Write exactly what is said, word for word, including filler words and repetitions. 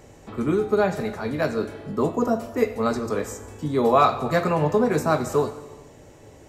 グループ会社に限らず、どこだって同じことです。企業は顧客の求めるサービスを